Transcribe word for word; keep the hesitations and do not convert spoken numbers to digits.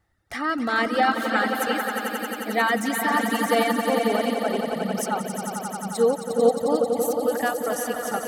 था Maria Francis Rajisha विजयनको वरिपरि हुनुहुन्छ, जो खो खो स्कुलका प्रशिक्षक